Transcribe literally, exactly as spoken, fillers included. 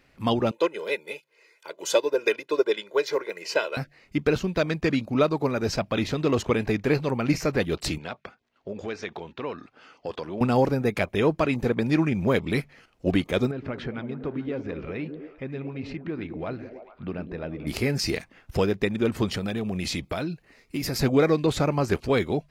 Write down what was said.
Mauro Antonio N., acusado del delito de delincuencia organizada y presuntamente vinculado con la desaparición de los cuarenta y tres normalistas de Ayotzinapa, un juez de control otorgó una orden de cateo para intervenir un inmueble ubicado en el fraccionamiento Villas del Rey, en el municipio de Iguala. Durante la diligencia, fue detenido el funcionario municipal y se aseguraron dos armas de fuego